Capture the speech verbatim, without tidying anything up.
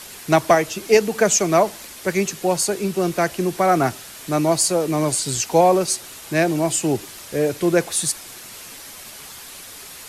na parte educacional, para que a gente possa implantar aqui no Paraná, na nossa, nas nossas escolas, né, no nosso é, todo ecossistema.